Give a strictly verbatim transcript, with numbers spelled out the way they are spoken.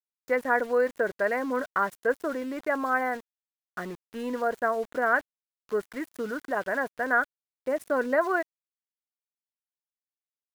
तें झाड वयर सरतलें म्हूण आस्तच सोडिल्ली त्या माळ्यान आनी तीन वर्सां उपरांत कसलीच सुलूच लागनासतना तें सरलें वयर.